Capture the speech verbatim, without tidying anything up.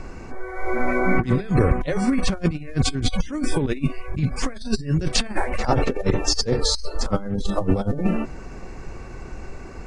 Remember, every time he answers truthfully, he presses in the tag. Calculate six times eleven.